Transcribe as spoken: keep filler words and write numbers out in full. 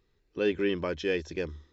Lady Green by G eight again.